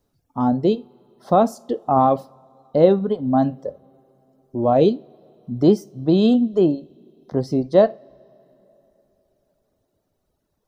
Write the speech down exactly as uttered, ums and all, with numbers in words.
on the first of every month. While this being the procedure,